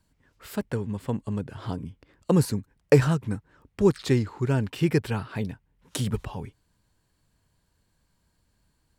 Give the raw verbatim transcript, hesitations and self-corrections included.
ꯐꯠꯇꯕ ꯃꯐꯝ ꯑꯃꯗ ꯍꯥꯡꯉꯤ ꯑꯃꯁꯨꯡ ꯑꯩꯍꯥꯛꯅ ꯄꯣꯠ-ꯆꯩ ꯍꯨꯔꯥꯟꯈꯤꯒꯗ꯭ꯔꯥ ꯍꯥꯏꯅ ꯀꯤꯕ ꯐꯥꯎꯏ ꯫